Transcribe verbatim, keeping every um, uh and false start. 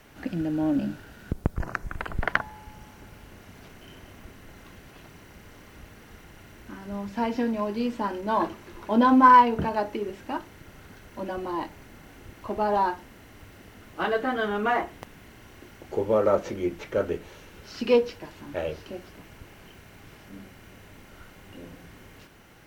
in the morning.あの最初におじいさんのお名前伺っていいですか？お名前。小原。あなたの名前。小原重親です。重親さん。はい。